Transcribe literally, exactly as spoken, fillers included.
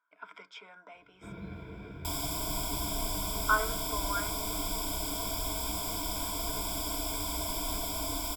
of the Churn Babies. I was born